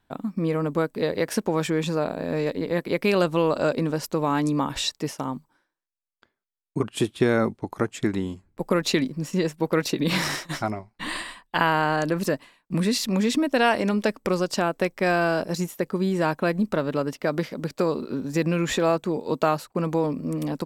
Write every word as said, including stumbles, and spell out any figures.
Míro, nebo jak, jak se považuješ za, jak, jaký level investování máš ty sám? Určitě pokročilý. Pokročilý, myslím, že jsi pokročilý. Ano. A dobře, můžeš, můžeš mi teda jenom tak pro začátek říct takový základní pravidla, teďka abych, abych to zjednodušila tu otázku nebo to